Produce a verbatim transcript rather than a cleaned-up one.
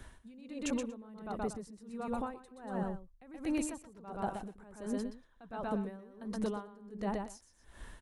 You needn't trouble your mind about business until you are quite well. Everything is settled about that for the present, about the mill and the land and the debts.